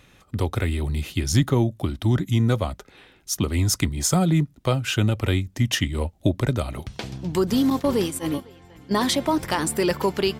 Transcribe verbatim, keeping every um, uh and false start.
do krajevnih jezikov, kultur in navad. Slovenski misali pa še naprej tičijo v predalu. Bodimo povezani. Naše podcaste lahko prek